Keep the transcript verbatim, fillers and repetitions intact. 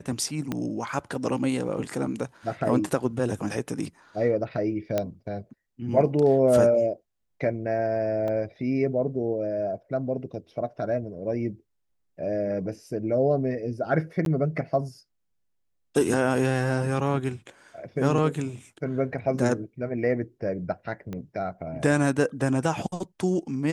تمثيل وحبكه دراميه بقى والكلام ده، ده لو انت حقيقي. تاخد بالك من الحته دي. ايوه ده حقيقي فعلا فعلا. امم برضو ف آه، كان آه، في برضو آه، افلام برضو كنت اتفرجت عليها من قريب. آه، بس اللي هو م- إذا عارف فيلم بنك الحظ. يا يا يا راجل، يا فيلم راجل، فيلم بنك الحظ من ده الافلام اللي هي بت- بتضحكني وبتاع ف ده انا ده, ده انا ده احطه من